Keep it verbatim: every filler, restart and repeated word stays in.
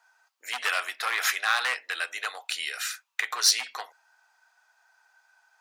Vide la vittoria finale della Dinamo Kiev, che così con